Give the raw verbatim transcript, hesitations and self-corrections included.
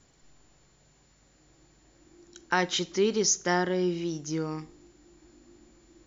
а четыре старые видео